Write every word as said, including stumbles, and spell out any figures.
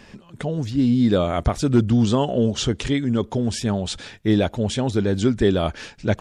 Quand on vieillit, là, à partir de douze ans, on se crée une conscience. Et la conscience de l'adulte est là. La